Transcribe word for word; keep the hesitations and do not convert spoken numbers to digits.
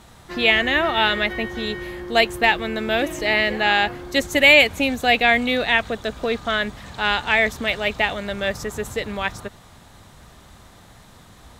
Piano. Um, I think he likes that one the most, and uh, just today it seems like our new app with the koi pond, uh, Iris might like that one the most, just to sit and watch the